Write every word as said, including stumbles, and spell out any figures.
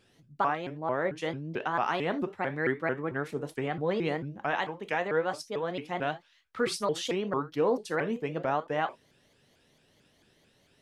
by and large, and uh, I am the primary breadwinner for the family, and I, I don't think either of us feel any kind of personal shame or guilt or anything about that.